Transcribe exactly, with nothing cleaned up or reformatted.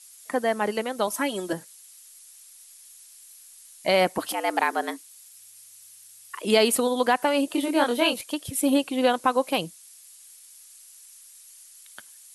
da Marília Mendonça ainda. É, porque ela é braba, né? E aí, em segundo lugar, tá o Henrique e Juliano. Gente, o que que esse Henrique e Juliano pagou quem?